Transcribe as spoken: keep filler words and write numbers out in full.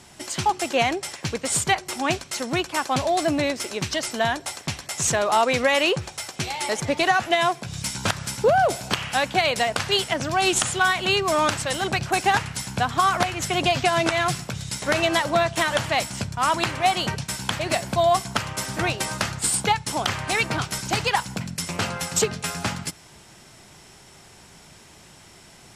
Top again with the step point to recap on all the moves that you've just learnt. So are we ready? Yeah. Let's pick it up now. Woo! Okay, the feet has raised slightly. We're on to a little bit quicker. The heart rate is going to get going now. Bring in that workout effect. Are we ready? Here we go. Four, three, step point. Here it comes. Take it up. Two.